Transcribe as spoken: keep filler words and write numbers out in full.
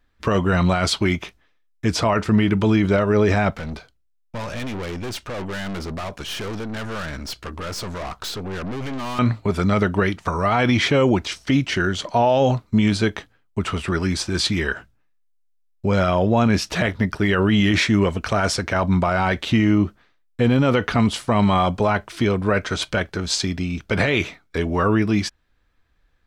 program last week. It's hard for me to believe that really happened. Well, anyway, this program is about the show that never ends, progressive rock. So we are moving on with another great variety show, which features all music which was released this year. Well, one is technically a reissue of a classic album by I Q, and another comes from a Blackfield retrospective C D. But hey, they were released.